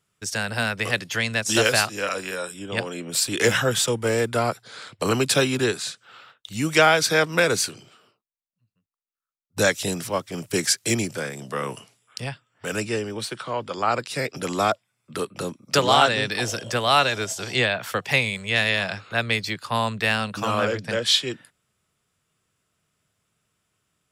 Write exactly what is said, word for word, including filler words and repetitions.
It's done, huh? They had to drain that stuff yes, out. Yeah, yeah. You don't yep. want to even see it. It hurts so bad, Doc. But let me tell you this. You guys have medicine that can fucking fix anything, bro. Yeah. Man, they gave me, what's it called? Dilaudid. Dilad, the, the, Dilaudid is, Dilaudid is, the, yeah, for pain. Yeah, yeah. That made you calm down, calm no, everything. That, that shit